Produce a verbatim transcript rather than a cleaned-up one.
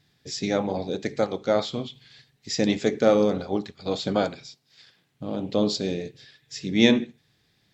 sigamos detectando casos que se han infectado en las últimas dos semanas, ¿no? Entonces, si bien